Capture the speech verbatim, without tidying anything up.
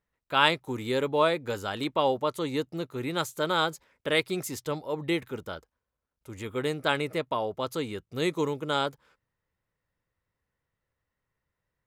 कांय courier boy गजाली पावोवपाचो यत्न करिनासतनाच ट्रॅकिंग सिस्टम अपडेट करतात. तुजेकडेन तांणी तें पावोवपाचो यत्नय करूंक नात.